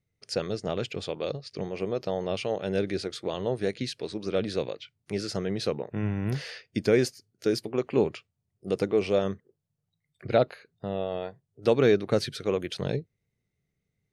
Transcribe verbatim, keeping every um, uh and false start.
Chcemy znaleźć osobę, z którą możemy tą naszą energię seksualną w jakiś sposób zrealizować. Nie ze samymi sobą. Mm. I to jest, to jest w ogóle klucz. Dlatego, że brak e, dobrej edukacji psychologicznej